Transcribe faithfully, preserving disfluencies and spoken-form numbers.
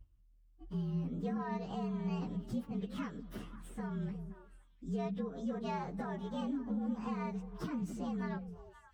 Jag har en kristen bekant som gör do- yoga dagligen och hon är kanske en av